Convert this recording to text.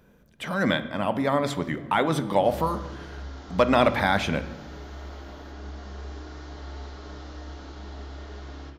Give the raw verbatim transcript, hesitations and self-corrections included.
Tournament, and I'll be honest with you, I was a golfer, but not a passionate.